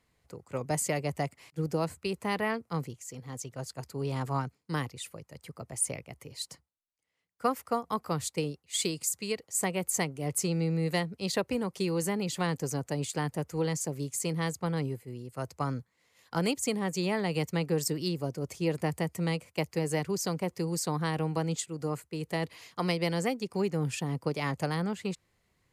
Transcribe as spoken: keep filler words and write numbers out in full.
Tókról beszélgetek Rudolf Péterrel, a Vígszínház igazgatójával. Már is folytatjuk a beszélgetést. Kafka a kastély, Shakespeare Szeged Szeggel című műve és a Pinocchio zenés változata is látható lesz a Vígszínházban a jövő évadban. A népszínházi jelleget megőrző évadot hirdetett meg kétezer-huszonkettő huszonháromban is Rudolf Péter, amelyben az egyik újdonság, hogy általános és